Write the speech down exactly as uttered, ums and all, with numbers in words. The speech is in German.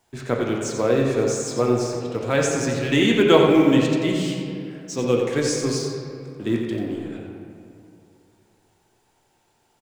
Kapitel zwei, Vers zwanzig. Dort heißt es, ich lebe doch nun nicht ich, sondern Christus lebt in mir.